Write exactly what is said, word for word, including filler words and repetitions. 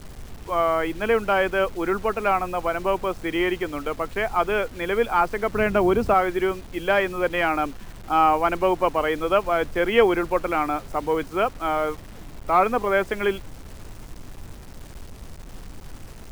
ഇന്നലെ ഉണ്ടായത് ഉരുൾപൊട്ടലാണെന്ന് വനംവകുപ്പ് സ്ഥിരീകരിക്കുന്നുണ്ട്. പക്ഷേ അത് നിലവിൽ ആശങ്കപ്പെടേണ്ട ഒരു സാഹചര്യവും ഇല്ല എന്ന് തന്നെയാണ് വനംവകുപ്പ് പറയുന്നത്. ചെറിയ ഉരുൾപൊട്ടലാണ് സംഭവിച്ചത്. താഴ്ന്ന പ്രദേശങ്ങളിൽ